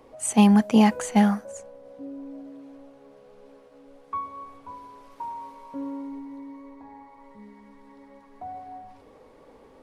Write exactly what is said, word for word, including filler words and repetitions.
Same with the exhales.